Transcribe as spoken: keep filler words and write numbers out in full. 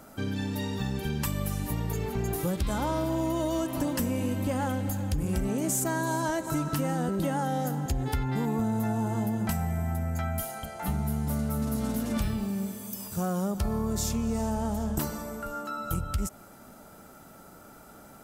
बताओ तुम्हें क्या मेरे साथ क्या क्या हुआ, खामोशियाँ